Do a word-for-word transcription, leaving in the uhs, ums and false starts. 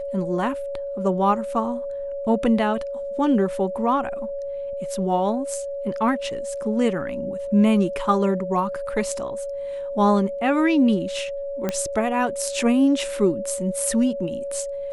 and left of the waterfall opened out a wonderful grotto, its walls and arches glittering with many-colored rock crystals, while in every niche were spread out strange fruits and sweetmeats,